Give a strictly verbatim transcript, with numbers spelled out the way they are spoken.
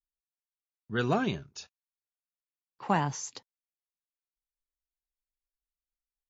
Reliant. Quest.